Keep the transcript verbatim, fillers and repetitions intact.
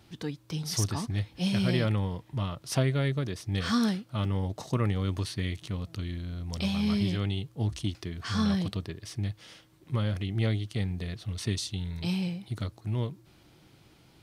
ると言っていいんですか？そうですね、えー、やはりあの、まあ、災害がですね、はい、あの心に及ぼす影響というものがまあ非常に大きいというふうなことでですね、えーはいまあ、やはり宮城県でその精神医学の